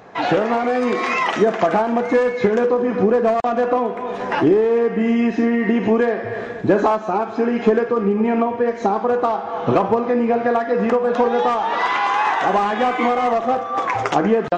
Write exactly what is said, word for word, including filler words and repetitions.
छेड़ना नहीं, ये पठान बच्चे छेड़े तो भी पूरे जवाब देता हूँ, ए बी सी डी पूरे। जैसा सांप सीढ़ी खेले तो निन्यानवे पे एक सांप रहता, गप बोल के निकल के लाके जीरो पे छोड़ देता। अब आ गया तुम्हारा वक्त, अब ये